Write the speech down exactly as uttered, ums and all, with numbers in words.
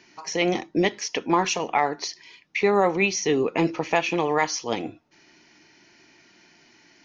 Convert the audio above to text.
Boxing, mixed martial arts, puroresu and professional wrestling.